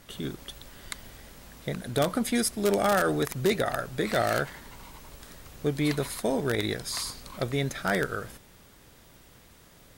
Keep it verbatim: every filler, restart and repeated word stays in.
cubed. And don't confuse little r with big R. Big R would be the full radius of the entire Earth.